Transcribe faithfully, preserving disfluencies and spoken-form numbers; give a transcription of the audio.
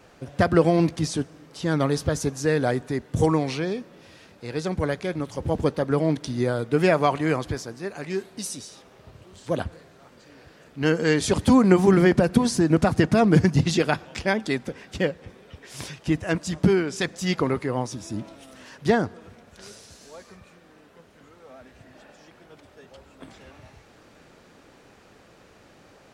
La table ronde qui se tient dans l'espace Hetzel a été prolongée, et raison pour laquelle notre propre table ronde qui euh, devait avoir lieu en l'espace Hetzel a lieu ici. Voilà. Ne, euh, surtout, ne vous levez pas tous et ne partez pas, me dit Gérard Klein, qui est, qui est, qui est un petit peu sceptique en l'occurrence ici. Bien.